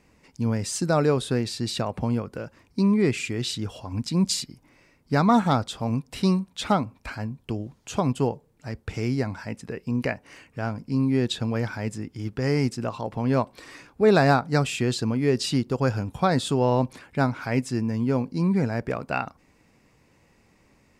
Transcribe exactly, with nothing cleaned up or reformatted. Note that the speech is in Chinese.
因为四到六岁是小朋友的音乐学习黄金期，雅马哈从听、唱、弹、读、创作来培养孩子的音感，让音乐成为孩子一辈子的好朋友。未来啊，要学什么乐器都会很快速哦，让孩子能用音乐来表达。